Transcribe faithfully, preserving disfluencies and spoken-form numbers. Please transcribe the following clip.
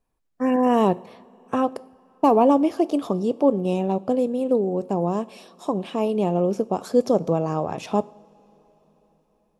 อ่าเอาแต่ว่าเราไม่เคยกินของญี่ปุ่นไงเราก็เลยไม่รู้แต่ว่าของไทยเนี่ยเรารู้สึกว่าคือส่วนตัวเราอ่ะชอบ